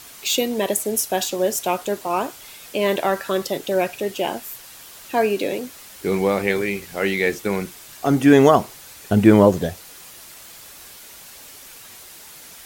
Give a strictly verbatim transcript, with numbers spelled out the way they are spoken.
Action Medicine Specialist, Doctor Bott, and our Content Director, Jeff. How are you doing? Doing well, Haley. How are you guys doing? I'm doing well. I'm doing well today.